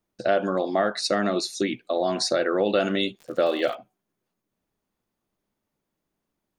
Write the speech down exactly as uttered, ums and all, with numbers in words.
Admiral Mark Sarno's fleet alongside her old enemy, the Valiant.